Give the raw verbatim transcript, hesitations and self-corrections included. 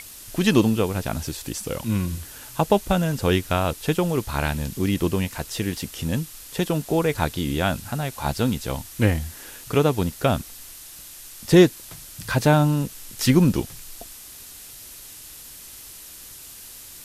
굳이 노동조합을 하지 않았을 수도 있어요. 음. 합법화는 저희가 최종으로 바라는 우리 노동의 가치를 지키는 최종 골에 가기 위한 하나의 과정이죠. 네. 그러다 보니까 제 가장 지금도